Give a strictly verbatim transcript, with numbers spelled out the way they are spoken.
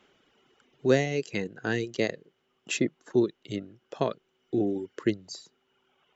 Where Can I get Cheap Food in Port-au-Prince